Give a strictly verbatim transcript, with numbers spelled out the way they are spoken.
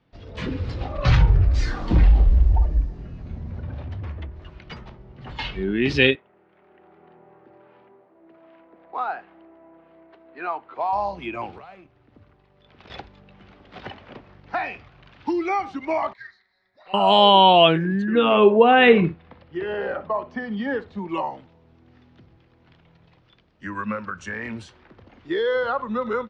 Who is it? What? You don't call, you don't write? Hey, who loves you, Marcus? Oh, no way. Yeah, about ten years too long. You remember James? Yeah, I remember him.